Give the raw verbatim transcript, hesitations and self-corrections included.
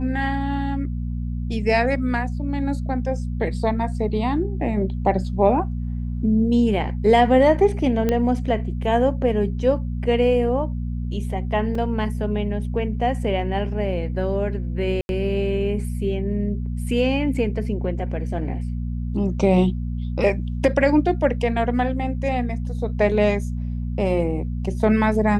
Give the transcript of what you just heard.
una idea de más o menos cuántas personas serían en- para su boda? Mira, la verdad es que no lo hemos platicado, pero yo creo, y sacando más o menos cuentas, serán alrededor de cien, cien, ciento cincuenta personas. Ok. Eh, te pregunto porque normalmente en estos hoteles eh, que son más grandes,